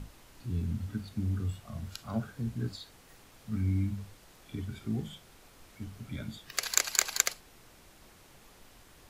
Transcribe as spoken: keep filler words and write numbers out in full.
den Blitzmodus auf Auffälligblitz und nun geht es los. Wir probieren es.